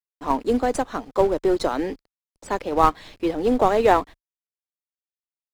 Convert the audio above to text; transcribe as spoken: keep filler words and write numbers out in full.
行應該執行高嘅標準。沙奇話，如同英國一樣，